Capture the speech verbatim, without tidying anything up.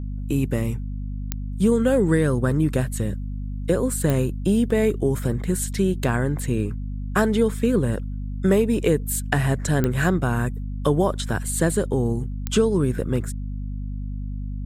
eBay. You'll know real when you get it. It'll say eBay Authenticity Guarantee. And you'll feel it. Maybe it's a head-turning handbag, a watch that says it all, jewelry that makes